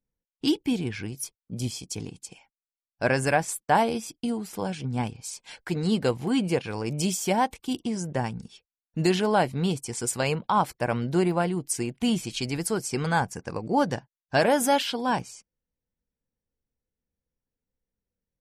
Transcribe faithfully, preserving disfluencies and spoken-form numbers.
и пережить десятилетие. Разрастаясь и усложняясь, книга выдержала десятки изданий. Дожила вместе со своим автором до революции тысяча девятьсот семнадцатого года, разошлась.